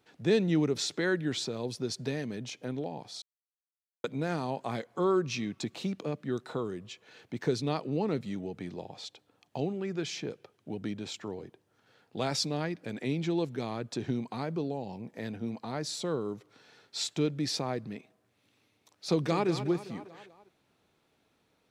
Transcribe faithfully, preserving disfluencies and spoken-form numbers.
Then you would have spared yourselves this damage and loss. But now I urge you to keep up your courage, because not one of you will be lost. Only the ship will be destroyed. Last night, an angel of God to whom I belong and whom I serve stood beside me. So God is with you.